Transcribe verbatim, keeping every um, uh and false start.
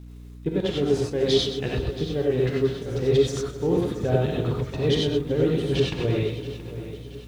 Image registration and invariant interface both done in a computational, very efficient way.